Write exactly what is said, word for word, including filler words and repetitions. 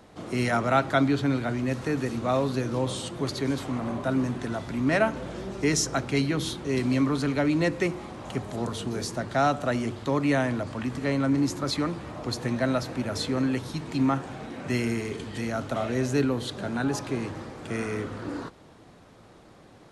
Eh, habrá cambios en el gabinete derivados de dos cuestiones fundamentalmente. La primera es aquellos eh, miembros del gabinete que por su destacada trayectoria en la política y en la administración, pues tengan la aspiración legítima de, de a través de los canales que, que